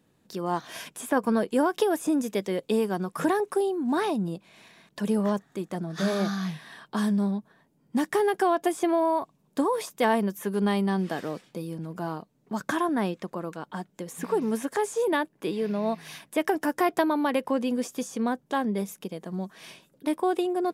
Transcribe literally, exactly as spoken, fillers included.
は実はこの夜明けを信じてという映画のクランクイン前に撮り終わっていたので、あのなかなか私もどうして愛の償いなんだろうっていうのがわからないところがあって、すごい難しいなっていうのを若干抱えたままレコーディングしてしまったんですけれども、レコーディングの